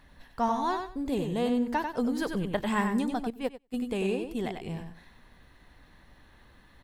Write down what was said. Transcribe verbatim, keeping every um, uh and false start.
có thể lên các ứng dụng để đặt hàng, nhưng mà cái việc kinh tế thì lại